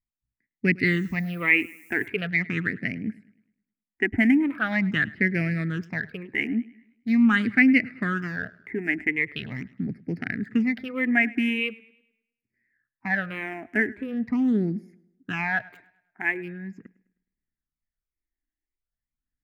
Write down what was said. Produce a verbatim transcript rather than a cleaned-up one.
which is when you write thirteen of your favorite things. Depending on how in-depth you're going on those thirteen things, you might find it harder to mention your keywords multiple times, because your keyword might be, I don't know, thirteen tools that I use